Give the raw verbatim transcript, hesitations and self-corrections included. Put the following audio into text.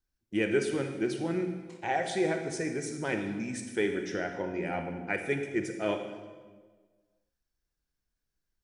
Yeah, this one, this one, I actually have to say this is my least favorite track on the album. I think it's a